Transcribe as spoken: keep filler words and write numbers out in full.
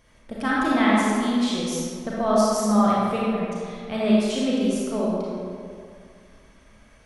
The countenance anxious, the pulse small and frequent, and the extremities cold.